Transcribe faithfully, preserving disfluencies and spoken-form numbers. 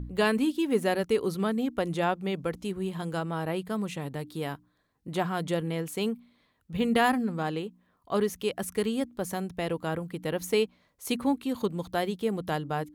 گاندھی کی وزارت عظمیٰ نے پنجاب میں بڑھتی ہوئی ہنگامہ آرائی کا مشاہدہ کیا، جہاں جرنیل سنگھ بھنڈرانوالے اور اس کے عسکریت پسند پیروکاروں کی طرف سے سکھوں کی خود مختاری کے مطالبات